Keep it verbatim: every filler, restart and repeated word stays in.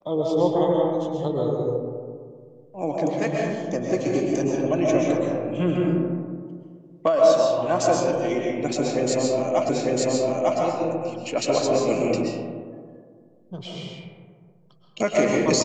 اه بس هو كمان ما عملش حلو يعني. هو كان ذكي، كان ذكي جدا، ومانجر كان مهم. رائع الصراحه، من احسن المدافعين، من احسن المدافعين الصراحه، احسن المدافعين الصراحه، احسن، مش احسن، احسن مدافع دلوقتي. ماشي. اوكي.